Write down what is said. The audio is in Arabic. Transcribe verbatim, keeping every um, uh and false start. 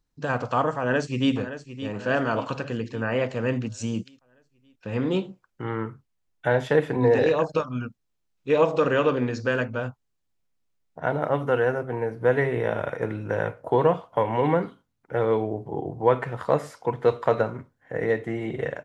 انت هتتعرف على ناس جديدة، يعني فاهم، علاقاتك الاجتماعية كمان بتزيد. فاهمني؟ امم انا شايف ان انت ايه افضل ايه افضل رياضة بالنسبة لك بقى؟ انا افضل رياضه بالنسبه لي هي الكوره عموما، آه، وبوجه خاص كره القدم. هي دي